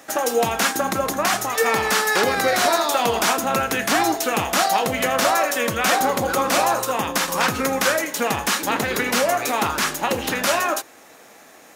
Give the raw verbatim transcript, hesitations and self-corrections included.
So what? It's a blood clot packer. But when we come down, hotter than the future. And we are riding like a couple of a true danger, a heavy worker. How she wants.